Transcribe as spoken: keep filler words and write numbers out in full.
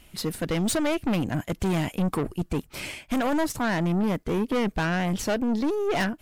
for dem, som ikke mener, at det er en god idé. Han understreger nemlig, at det ikke bare sådan lige er